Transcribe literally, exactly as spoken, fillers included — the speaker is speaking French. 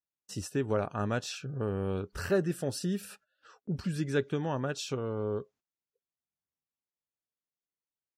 assister voilà, à un match euh, très défensif, ou plus exactement un match euh,